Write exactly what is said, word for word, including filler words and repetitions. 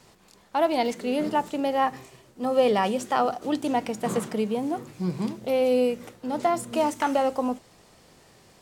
Ahora bien, al escribir la primera novela y esta última que estás escribiendo, uh-huh. eh, ¿notas que has cambiado como